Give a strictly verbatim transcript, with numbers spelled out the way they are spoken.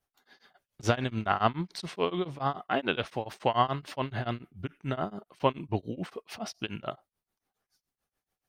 Seinem Namen zufolge war einer der Vorfahren von Herrn Büttner von Beruf Fassbinder.